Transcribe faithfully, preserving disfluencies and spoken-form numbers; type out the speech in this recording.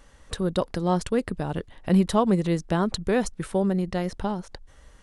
to a doctor last week about it, and he told me that it is bound to burst before many days passed.